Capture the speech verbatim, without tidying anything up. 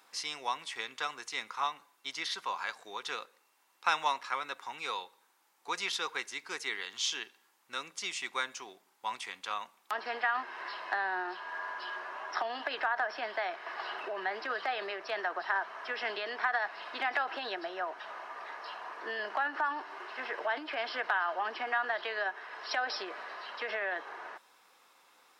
新王全璋的健康以及是否还活着，盼望台湾的朋友、国际社会及各界人士能继续关注王全璋。王全璋，嗯、呃，从被抓到现在，我们就再也没有见到过他，就是连他的一张照片也没有。嗯，官方就是完全是把王全璋的这个消息，就是。